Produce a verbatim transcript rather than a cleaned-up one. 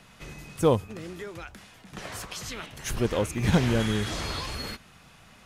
So. Sprit ausgegangen, ja nee.